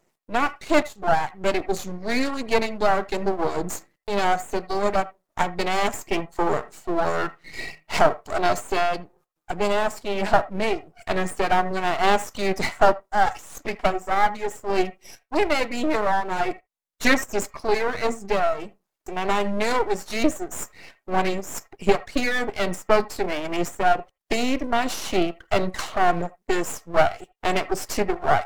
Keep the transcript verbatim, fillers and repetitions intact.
not pitch black, but it was really getting dark in the woods. You know, I said, Lord, I, I've been asking for for help. And I said, I've been asking you to help me. And I said, I'm going to ask you to help us, because obviously we may be here all night just as clear as day. And then I knew it was Jesus when he, he appeared and spoke to me. And he said, feed my sheep and come this way. And it was to the right.